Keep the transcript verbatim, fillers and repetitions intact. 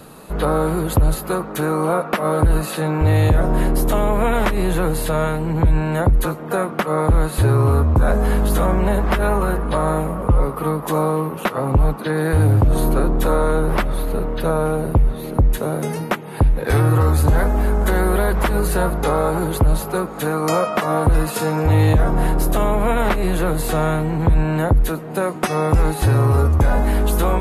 Дождь наступила осень, и я снова вижу сон. Меня кто-то бросил опять. Что мне делать, но вокруг ложь, а внутри пустота, пустота, пустота. И вдруг снег превратился в дождь. Наступила осень, и я снова вижу сон. Меня кто-то бросил опять. Что